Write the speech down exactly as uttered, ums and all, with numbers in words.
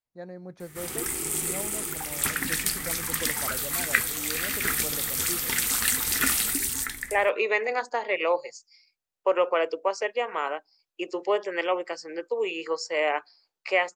Ya no hay muchos de esos, sino uno como específicamente solo para llamadas, y en eso concuerdo contigo. Claro, y venden hasta relojes, por lo cual tú puedes hacer llamadas y tú puedes tener la ubicación de tu hijo, o sea, que